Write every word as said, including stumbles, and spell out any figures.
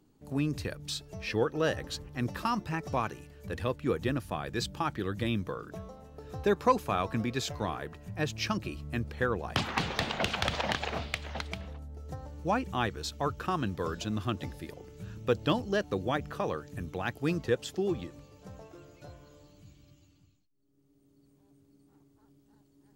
Wingtips, short legs, and compact body that help you identify this popular game bird. Their profile can be described as chunky and pear-like. White ibis are common birds in the hunting field, but don't let the white color and black wingtips fool you.